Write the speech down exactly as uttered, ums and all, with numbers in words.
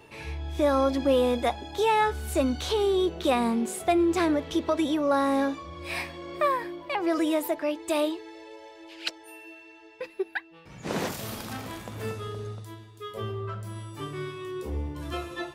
filled with gifts and cake and spend time with people that you love. It really is a great day.